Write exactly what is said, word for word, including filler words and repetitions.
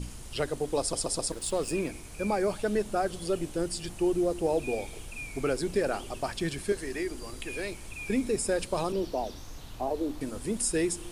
já que a população sozinha é maior que a metade dos habitantes de todo o atual bloco. O Brasil terá, a partir de fevereiro do ano que vem, trinta e sete parlamentares, a Argentina vinte e seis